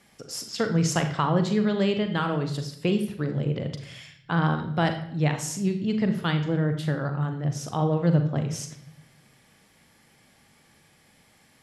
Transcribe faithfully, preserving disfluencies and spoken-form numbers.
certainly psychology related, not always just faith related. Um, but yes, you, you can find literature on this all over the place.